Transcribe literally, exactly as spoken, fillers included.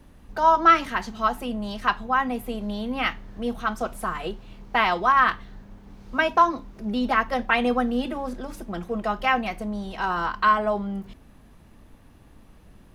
ก็ไม่ค่ะเฉพาะซีนนี้ค่ะเพราะว่าในซีนนี้เนี่ยมีความสดใสแต่ว่าไม่ต้องดีดาเกินไปในวันนี้ดูรู้สึกเหมือนคุณกอแก้วเนี่ยจะมีเอ่ออารมณ์